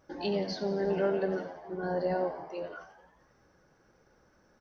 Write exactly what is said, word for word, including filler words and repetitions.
y asume el rol de madre adoptiva.